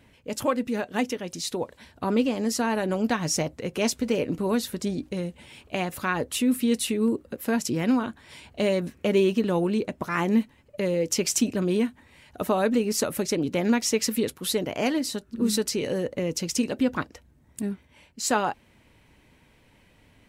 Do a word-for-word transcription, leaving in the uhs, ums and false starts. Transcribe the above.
Jeg tror, det bliver rigtig, rigtig stort. Om ikke andet, så er der nogen, der har sat gaspedalen på os, fordi øh, fra tyve fireogtyve, første januar, øh, er det ikke lovligt at brænde øh, tekstiler mere. Og for øjeblikket, så for eksempel i Danmark, seksogfirs procent af alle så udsorterede øh, tekstiler bliver brændt. Ja. Så